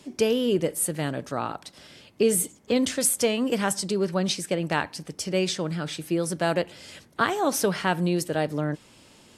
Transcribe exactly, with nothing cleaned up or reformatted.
day that Savannah dropped is interesting. It has to do with when she's getting back to the Today Show and how she feels about it. I also have news that I've learned.